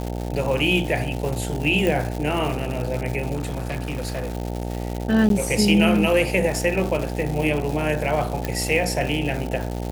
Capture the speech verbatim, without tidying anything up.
dos horitas y con subidas, no, no, no, ya me quedo mucho más tranquilo, ¿sabes? Ay, Lo que sí, sí. no, no dejes de hacerlo cuando estés muy abrumada de trabajo, aunque sea salir la mitad.